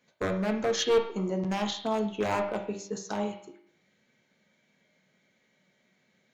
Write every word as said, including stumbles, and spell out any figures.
for membership in the National Geographic Society.